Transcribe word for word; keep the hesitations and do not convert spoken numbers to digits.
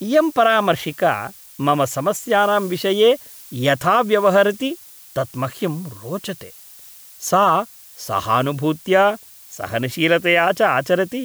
इयं परामर्शिका मम समस्यानां विषये यथा व्यवहरति तत् मह्यं रोचते। सा सहानुभूत्या सहनशीलतया च आचरति।